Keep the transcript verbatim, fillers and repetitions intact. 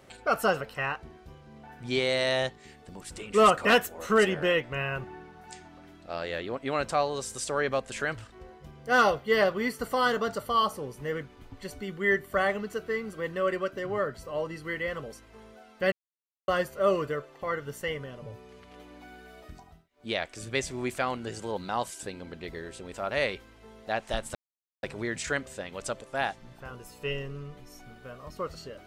About the size of a cat. Yeah, the most dangerous. Look, that's pretty big, man. Oh uh, yeah, you want you want to tell us the story about the shrimp? Oh yeah, we used to find a bunch of fossils, and they would just be weird fragments of things. We had no idea what they were. Just all these weird animals. Then we realized, oh, they're part of the same animal. Yeah, because basically we found these little mouth thingamadiggers, and we thought, hey, that that's like a weird shrimp thing. What's up with that? We found his fins, and all sorts of shit.